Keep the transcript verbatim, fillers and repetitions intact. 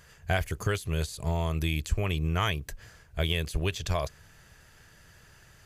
after Christmas on the twenty-ninth against Wichita.